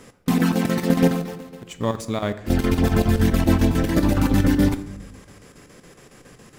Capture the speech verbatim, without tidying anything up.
which works like